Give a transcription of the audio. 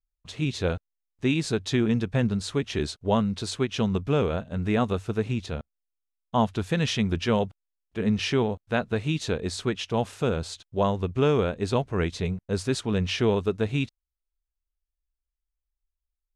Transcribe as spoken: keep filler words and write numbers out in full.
heater. These are two independent switches, one to switch on the blower and the other for the heater. After finishing the job, ensure that the heater is switched off first, while the blower is operating, as this will ensure that the heat